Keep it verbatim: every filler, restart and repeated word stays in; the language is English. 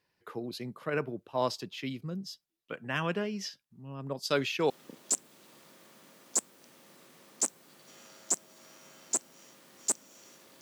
calls incredible past achievements, but nowadays, well, I'm not so sure.